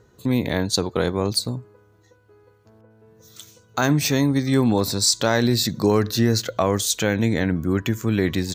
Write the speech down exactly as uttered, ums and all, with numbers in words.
me and subscribe also. I am sharing with you most stylish, gorgeous, outstanding and beautiful ladies